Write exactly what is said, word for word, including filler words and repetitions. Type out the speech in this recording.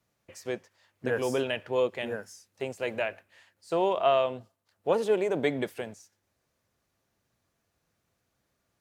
with the yes. global network and yes. things like that. So um, what's really the big difference?